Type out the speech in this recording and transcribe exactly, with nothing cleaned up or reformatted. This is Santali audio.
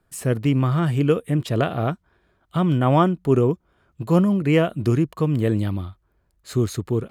ᱥᱟᱹᱨᱫᱤ ᱢᱟᱦᱟ ᱦᱤᱞᱳᱜ ᱮᱢ ᱪᱟᱞᱟᱜᱼᱟ, ᱟᱢ ᱱᱟᱣᱟᱱ ᱯᱩᱨᱟᱹᱣ ᱜᱚᱱᱚᱝ ᱨᱮᱭᱟᱜ ᱫᱩᱨᱤᱵ ᱠᱚᱢ ᱧᱮᱞ ᱧᱟᱢᱟ ᱾ ᱥᱩᱨᱥᱩᱯᱩᱨ